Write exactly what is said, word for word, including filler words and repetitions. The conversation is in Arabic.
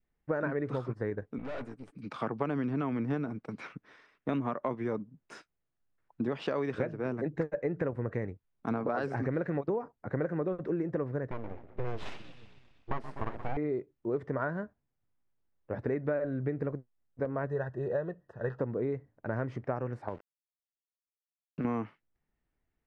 بقى انا اعمل ايه في موقف زي ده؟ لا دي انت خربانه من هنا ومن هنا، انت انت- يا نهار ابيض، دي وحشه قوي دي، خلي بجد انت بالك. انت لو في مكاني، انا بقى عايز. هكملك الموضوع هكملك الموضوع وتقول لي انت لو في مكاني هتعمل ايه. ايه، وقفت معاها. رحت لقيت بقى البنت اللي كنت معاها دي، راحت ايه، قامت قالت لي طب ايه، انا همشي بتاع اروح لاصحابي. اه